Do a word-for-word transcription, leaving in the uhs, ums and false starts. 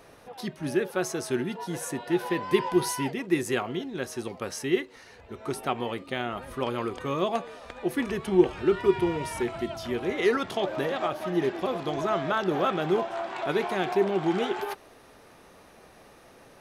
Qui plus est, face à celui qui s'était fait déposséder des Hermines la saison passée, le costarmoricain Florian Lecor. Au fil des tours, le peloton s'est étiré et le trentenaire a fini l'épreuve dans un mano à mano avec un Clément Beaumé